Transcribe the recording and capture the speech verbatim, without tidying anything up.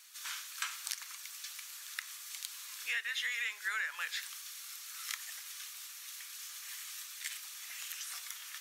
Yeah, this year you didn't grow that much.